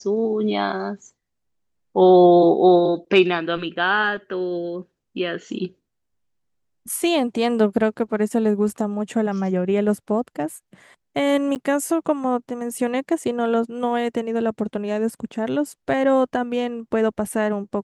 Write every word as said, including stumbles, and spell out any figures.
uñas o, o peinando a mi gato y así. Sí, entiendo, creo que por eso les gusta mucho a la mayoría los podcasts. En mi caso, como te mencioné, casi no los, no he tenido la oportunidad de escucharlos, pero también puedo pasar un poco